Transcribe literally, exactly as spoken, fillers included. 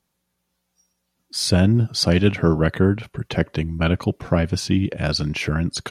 Sen cited her record protecting medical privacy as insurance